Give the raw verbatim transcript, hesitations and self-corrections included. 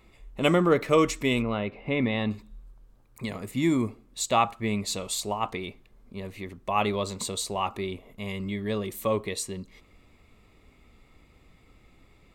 And I remember a coach being like, hey, man, you know, if you stopped being so sloppy, you know, if your body wasn't so sloppy and you really focused, then